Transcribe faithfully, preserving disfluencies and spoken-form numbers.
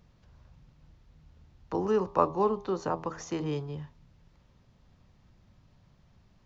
плыл по городу запах сирени.